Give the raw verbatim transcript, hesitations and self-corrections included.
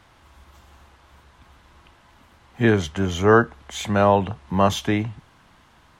His dessert smelled musty.